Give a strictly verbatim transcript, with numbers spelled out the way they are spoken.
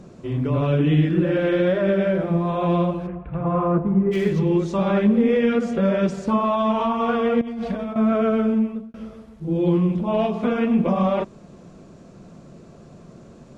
In Galiläa tat Jesus sein erstes Zeichen und offenbart